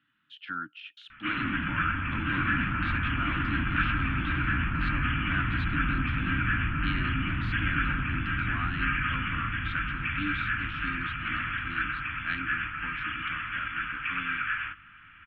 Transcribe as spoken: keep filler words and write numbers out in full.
church splitting apart over sexuality issues. So Baptist Convention in scandal and decline over sexual abuse issues and other things. Anger, quotient we talked about a little bit earlier.